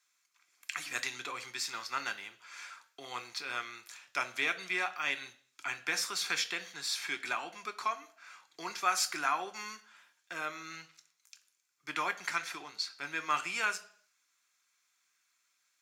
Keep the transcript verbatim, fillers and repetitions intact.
Ich werde den mit euch ein bisschen auseinandernehmen. Und ähm, dann werden wir ein, ein besseres Verständnis für Glauben bekommen und was Glauben ähm, bedeuten kann für uns. Wenn wir Maria